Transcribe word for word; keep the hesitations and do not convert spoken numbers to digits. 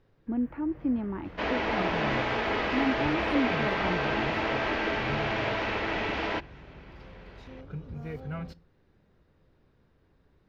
मोनथाम cinema express मोनथाम cinema 근데 그나마